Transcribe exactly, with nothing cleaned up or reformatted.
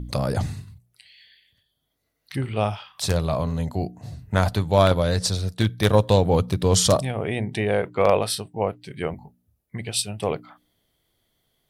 ja kyllä. Siellä on niinku nähty vaivaa ja itse asiassa Tytti Roto voitti tuossa. Joo, India Gaalassa voitti jonkun, mikä se nyt olikaan?